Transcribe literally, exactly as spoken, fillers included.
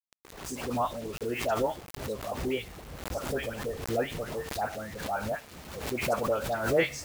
சீக்கிரமாக உங்களுக்கு ரீச் ஆகும். ஸோ அப்படியே சப்ஸ்கிரைப் பண்ணிட்டு லைக் பண்ணிட்டு ஷேர் பண்ணிட்டு பாருங்கள். So keep support our channel.